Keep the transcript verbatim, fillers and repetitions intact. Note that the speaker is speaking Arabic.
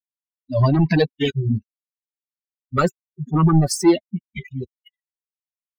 لو هنام ثلاث ايام بس الصلابه النفسيه